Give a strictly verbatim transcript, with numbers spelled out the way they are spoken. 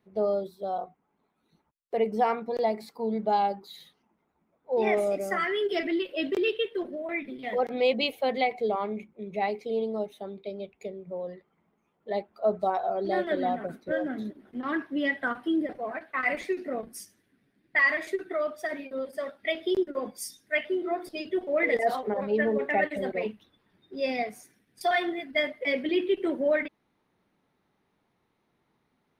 those, uh, for example, like school bags. Or, yes, it's having ability, ability to hold. Yes. Or maybe for like laundry, dry cleaning or something, it can hold like a uh, like no, no, a lot no, no, of clothes. No, no, no, not we are talking about parachute ropes. Parachute ropes are used, or trekking ropes. Trekking ropes need to hold yes, us, whatever, whatever is the weight. Yes. So in the, the ability to hold